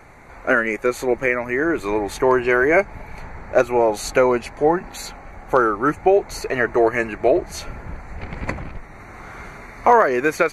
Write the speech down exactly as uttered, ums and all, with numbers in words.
Underneath this little panel here is a little storage area, as well as stowage ports for your roof bolts and your door hinge bolts. Alright, this does